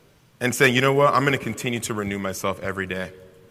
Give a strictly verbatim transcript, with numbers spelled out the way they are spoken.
and saying, you know what, I'm going to continue to renew myself every day.